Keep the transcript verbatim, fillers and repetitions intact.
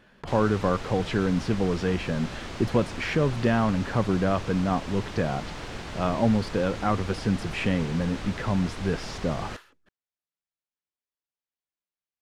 part of our culture and civilization. It's what's shoved down and covered up and not looked at, uh, almost uh, out of a sense of shame, and it becomes this stuff.